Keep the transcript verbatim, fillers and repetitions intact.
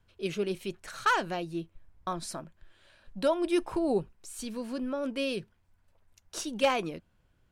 et je les fais travailler ensemble. Donc du coup, si vous vous demandez qui gagne